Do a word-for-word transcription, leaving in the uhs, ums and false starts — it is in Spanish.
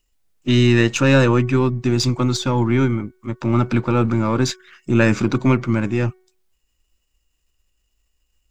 Y de hecho a día de hoy yo de vez en cuando estoy aburrido y me, me pongo una película de los Vengadores y la disfruto como el primer día.